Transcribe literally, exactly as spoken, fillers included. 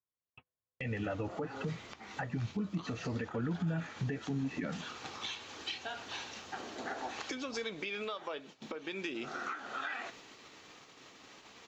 En el lado opuesto hay un púlpito sobre columnas de fundición. This one's getting beaten up by, by Bindi.